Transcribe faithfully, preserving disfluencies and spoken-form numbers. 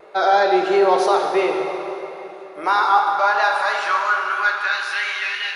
آله وصحبه. ما أقبل فجر وتزين